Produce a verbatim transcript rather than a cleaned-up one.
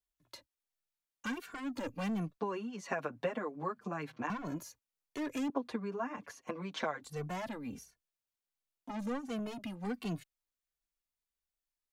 I've heard that when employees have a better work-life balance, they're able to relax and recharge their batteries. Although they may be working